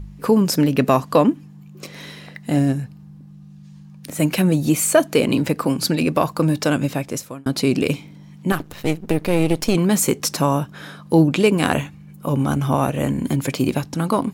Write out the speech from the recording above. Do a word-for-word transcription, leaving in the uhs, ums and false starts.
kon som ligger bakom. Eh, sen kan vi gissa att det är en infektion som ligger bakom utan att vi faktiskt får någon tydlig napp. Vi brukar ju rutinmässigt ta odlingar om man har en, en för tidig vattenavgång.